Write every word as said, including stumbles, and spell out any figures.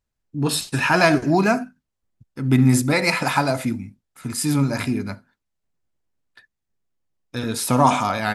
بص، الحلقة الأولى بالنسبة لي أحلى حلقة فيهم في السيزون الأخير ده. آه، الصراحة يعني.